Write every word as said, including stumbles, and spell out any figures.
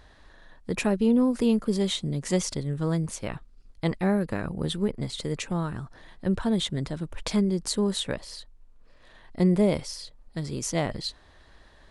The Tribunal of the Inquisition existed in Valencia, and Ergo was witness to the trial and punishment of a pretended sorceress. And this, as he says,